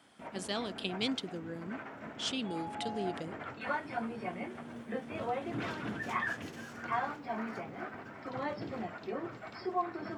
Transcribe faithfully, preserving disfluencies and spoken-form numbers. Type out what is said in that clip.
As Ella came into the room, she moved to leave it. 이번 정류장은 롯데 월드타운입니다. 다음 정류장은 동아초등학교 수봉도서